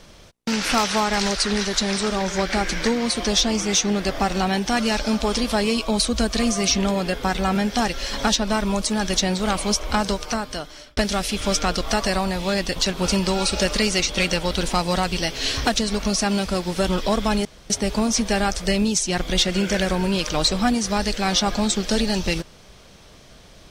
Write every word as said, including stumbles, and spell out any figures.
În favoarea moțiunii de cenzură au votat două sute șaizeci și unu de parlamentari, iar împotriva ei o sută treizeci și nouă de parlamentari. Așadar, moțiunea de cenzură a fost adoptată. Pentru a fi fost adoptată erau nevoie de cel puțin două sute treizeci și trei de voturi favorabile. Acest lucru înseamnă că guvernul Orban este considerat demis, iar președintele României, Klaus Iohannis, va declanșa consultările în perioada